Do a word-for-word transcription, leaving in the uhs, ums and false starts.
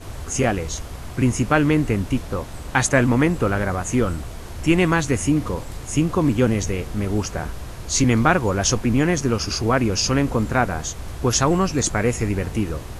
sociales, principalmente en TikTok. Hasta el momento la grabación tiene más de cinco millones de me gusta. Sin embargo, las opiniones de los usuarios son encontradas, pues a unos les parece divertido,